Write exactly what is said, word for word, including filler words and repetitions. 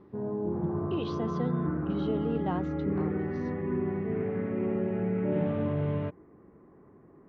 Each session usually lasts two hours.